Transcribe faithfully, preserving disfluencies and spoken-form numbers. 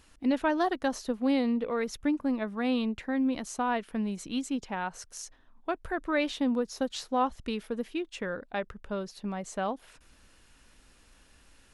And if I let a gust of wind or a sprinkling of rain turn me aside from these easy tasks, what preparation would such sloth be for the future? I proposed to myself.